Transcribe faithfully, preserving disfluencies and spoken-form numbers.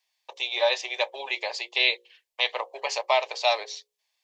actividades y vida pública, así que me preocupa esa parte, ¿sabes?